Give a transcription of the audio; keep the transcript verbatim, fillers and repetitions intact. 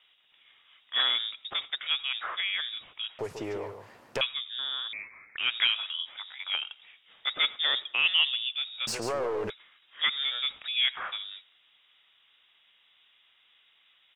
with you. This road